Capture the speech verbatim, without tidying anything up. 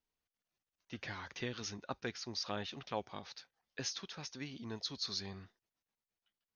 Die Charaktere sind abwechslungsreich und glaubhaft. Es tut fast weh, ihnen zuzusehen.